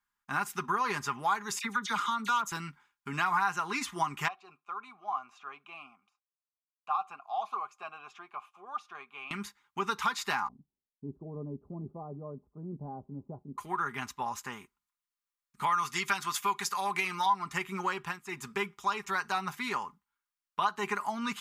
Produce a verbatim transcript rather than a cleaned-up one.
And that's the brilliance of wide receiver Jahan Dotson, who now has at least one catch in thirty-one straight games. Dotson also extended a streak of four straight games with a touchdown. He scored on a twenty-five-yard screen pass in the second quarter against Ball State. The Cardinals' defense was focused all game long on taking away Penn State's big play threat down the field, but they could only